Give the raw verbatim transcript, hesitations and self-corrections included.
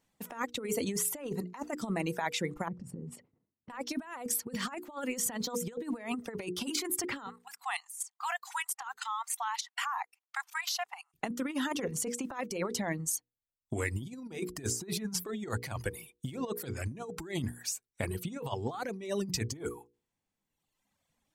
Factories that use safe and ethical manufacturing practices. Pack your bags with high-quality essentials you'll be wearing for vacations to come with Quince. Go to quince.com slash pack for free shipping and three hundred sixty-five day returns. When you make decisions for your company, you look for the no-brainers. And if you have a lot of mailing to do,